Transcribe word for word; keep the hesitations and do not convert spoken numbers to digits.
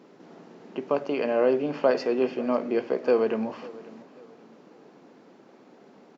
Departing and arriving flight schedules will not be affected by the move